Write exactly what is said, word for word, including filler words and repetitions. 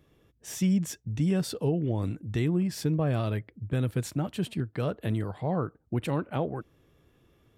Seed's D S O one Daily Synbiotic benefits not just your gut and your heart, which aren't outward.